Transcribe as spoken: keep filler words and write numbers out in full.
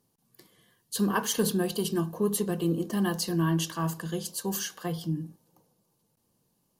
Zum Abschluss möchte ich noch kurz über den Internationalen Strafgerichtshof sprechen.